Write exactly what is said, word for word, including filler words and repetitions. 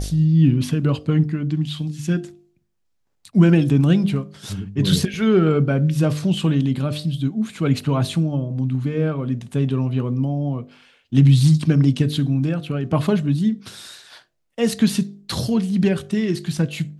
Party, euh, Cyberpunk deux mille soixante-dix-sept, ou même Elden Ring, tu vois. Et tous Ouais. ces jeux euh, bah, mis à fond sur les, les graphismes de ouf, tu vois, l'exploration en monde ouvert, les détails de l'environnement, euh, les musiques, même les quêtes secondaires, tu vois. Et parfois, je me dis, est-ce que c'est trop de liberté? Est-ce que ça tue